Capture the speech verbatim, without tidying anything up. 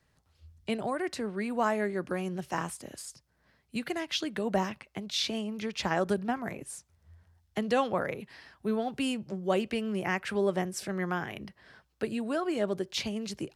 In order to rewire your brain the fastest, you can actually go back and change your childhood memories. And don't worry, we won't be wiping the actual events from your mind, but you will be able to change the